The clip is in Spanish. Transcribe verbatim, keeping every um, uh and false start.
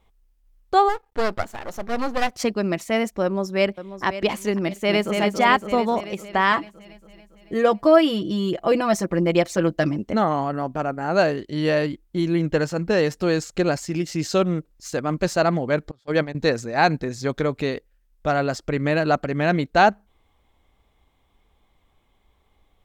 todo puede pasar. O sea, podemos ver a Checo en Mercedes, podemos ver podemos a Piastri en Mercedes, Mercedes, o sea, ya Mercedes, todo Mercedes, está Mercedes, Mercedes, Mercedes. loco y, y hoy no me sorprendería absolutamente. No, no, para nada. Y, y, y lo interesante de esto es que la silly season se va a empezar a mover, pues obviamente desde antes. Yo creo que para las primeras, la primera mitad